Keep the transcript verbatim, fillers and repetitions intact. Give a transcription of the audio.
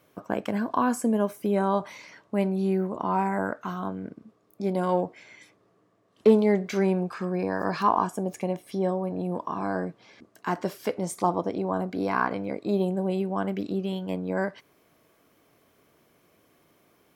look like and how awesome it'll feel when you are, um, you know, in your dream career, or how awesome it's going to feel when you are at the fitness level that you want to be at and you're eating the way you want to be eating and you're